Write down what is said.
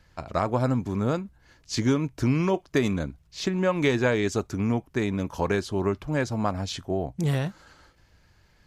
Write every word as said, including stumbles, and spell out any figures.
라고 하는 분은 지금 등록돼 있는 실명 계좌에 의해서 등록돼 있는 거래소를 통해서만 하시고 예.